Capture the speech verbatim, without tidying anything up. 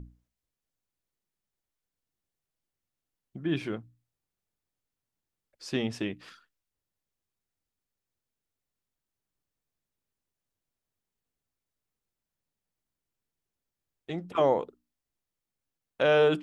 Bicho, sim, sim. Então, é,